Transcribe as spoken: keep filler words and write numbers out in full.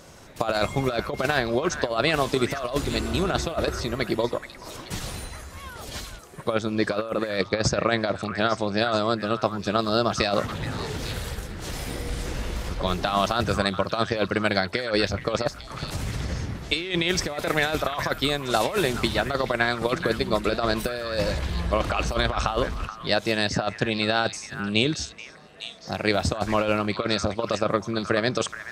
para el jungla de Copenhagen Wolves. Todavía no ha utilizado la ultimate ni una sola vez, si no me equivoco. ¿Cuál es un indicador de que ese Rengar funciona? Funciona de momento, no está funcionando demasiado. Comentábamos antes de la importancia del primer ganqueo y esas cosas. Y Nils, que va a terminar el trabajo aquí en la botlane, pillando a Copenhagen Wolves. Quentin completamente con los calzones bajados. Ya tiene esa Trinidad Nils. Arriba Soaz, Morelo, Nomicon y esas botas de rock de enfriamientos